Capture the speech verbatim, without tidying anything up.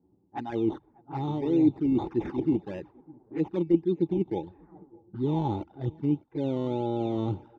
And I was very pleased to see that it's got a big group of people. Yeah, I think uh,